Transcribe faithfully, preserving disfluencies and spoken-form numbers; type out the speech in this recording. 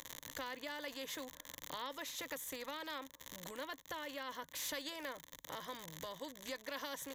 कार्यालयेषु आवश्यकसेवानां गुणवत्तायाः क्षयेन अहं बहु व्यग्रः अस्मि।